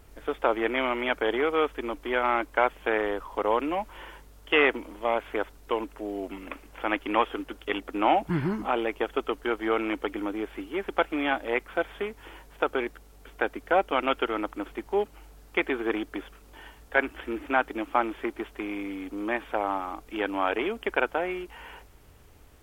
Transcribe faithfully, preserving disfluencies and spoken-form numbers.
Σωστά, διανύουμε μια περίοδο στην οποία κάθε χρόνο και βάσει αυτών που θα ανακοινώσουν του ΕΛΠΝΟ, mm-hmm. αλλά και αυτό το οποίο βιώνουν οι επαγγελματίες υγείας, υπάρχει μια έξαρση στα περιστατικά του ανώτερου αναπνευστικού και της γρίπης. Κάνει συχνά την εμφάνισή της στη μέσα Ιανουαρίου και κρατάει